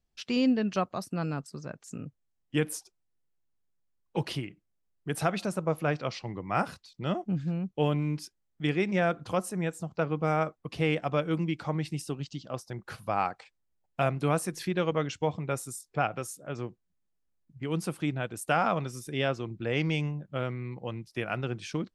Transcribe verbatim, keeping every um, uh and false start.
stehenden Job auseinanderzusetzen. Jetzt, okay, jetzt habe ich das aber vielleicht auch schon gemacht, ne? Mhm. Und wir reden ja trotzdem jetzt noch darüber, okay, aber irgendwie komme ich nicht so richtig aus dem Quark. Ähm, du hast jetzt viel darüber gesprochen, dass es, klar, dass, also die Unzufriedenheit ist da und es ist eher so ein Blaming ähm, und den anderen die Schuld